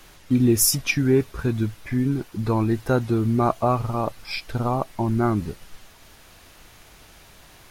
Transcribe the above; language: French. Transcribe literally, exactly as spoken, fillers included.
Il est situé près de Pune dans l'État de Maharashtra en Inde.